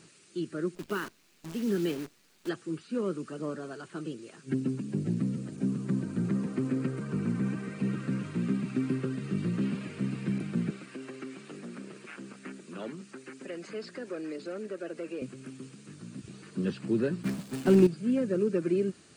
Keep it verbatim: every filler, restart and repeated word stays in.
i per ocupar dignament la funció educadora de la família. Nom? Francesca Bonmaison de Verdaguer. Nascuda? El migdia de l'u d'abril